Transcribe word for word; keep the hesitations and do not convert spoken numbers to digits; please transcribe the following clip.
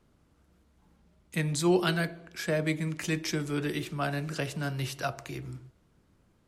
In so einer schäbigen Klitsche würde ich meinen Rechner nicht abgeben.